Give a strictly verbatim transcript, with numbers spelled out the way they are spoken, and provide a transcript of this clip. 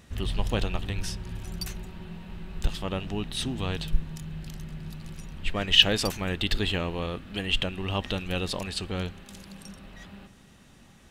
Bloß noch weiter nach links. Das war dann wohl zu weit. Ich meine, ich scheiße auf meine Dietriche, aber wenn ich dann null hab, dann wäre das auch nicht so geil.